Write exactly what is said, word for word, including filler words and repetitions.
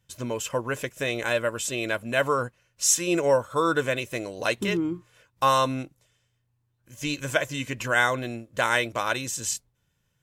It's the most horrific thing I have ever seen. I've never seen or heard of anything like it. Mm-hmm. Um, the the fact that you could drown in dying bodies is